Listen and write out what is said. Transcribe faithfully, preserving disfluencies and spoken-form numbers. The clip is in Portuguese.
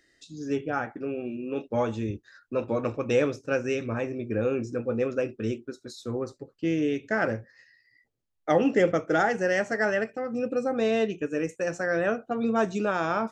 dizer que, ah, que não, não pode, não pode, não podemos trazer mais imigrantes, não podemos dar emprego para as pessoas, porque, cara, há um tempo atrás era essa galera que estava vindo para as Américas, era essa galera que estava invadindo a África